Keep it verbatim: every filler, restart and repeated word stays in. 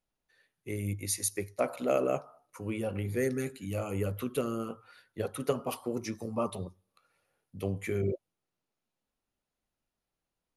Et, et ces spectacles-là, là, pour y arriver, mec, il y a, il y a tout un, il y a tout un parcours du combattant. Donc, euh,